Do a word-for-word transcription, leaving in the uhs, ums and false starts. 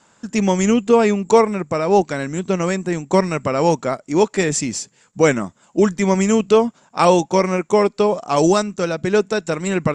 último minuto hay un córner para Boca, en el minuto noventa hay un córner para Boca, ¿y vos qué decís? Bueno, último minuto, hago córner corto, aguanto la pelota, termino el partido.